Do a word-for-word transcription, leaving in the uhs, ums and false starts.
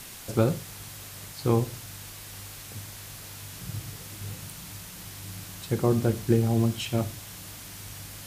as well. So check out that play, how much uh,